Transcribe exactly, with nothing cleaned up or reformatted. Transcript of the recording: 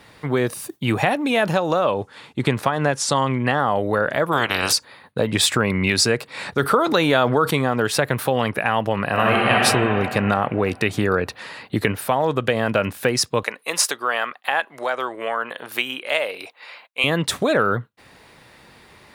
with You Had Me at Hello. You can find that song now wherever it is that you stream music. They're currently uh, working on their second full-length album, and I absolutely cannot wait to hear it. You can follow the band on Facebook and Instagram at WeatherWornVA, and Twitter